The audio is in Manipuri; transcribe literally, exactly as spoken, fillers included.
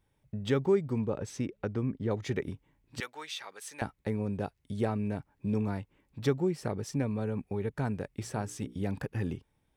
ꯖꯒꯣꯏꯒꯨꯝꯕ ꯑꯁꯤ ꯑꯗꯨꯝ ꯌꯥꯎꯖꯔꯛꯏ꯫ ꯖꯒꯣꯏ ꯁꯥꯕꯁꯤꯅ ꯑꯩꯉꯣꯟꯗ ꯌꯥꯝꯅ ꯅꯨꯡꯉꯥꯏ ꯖꯒꯣꯏ ꯁꯥꯕꯁꯤꯅ ꯃꯔꯝ ꯑꯣꯏꯔꯀꯥꯟꯗ ꯏꯁꯥꯁꯤ ꯌꯥꯡꯈꯠꯍꯜꯂꯤ꯫